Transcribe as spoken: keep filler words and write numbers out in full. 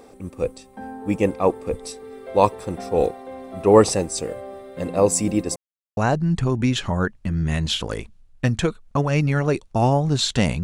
input, weekend output, lock control, door sensor, and L C D display gladdened Toby's heart immensely and took away nearly all the sting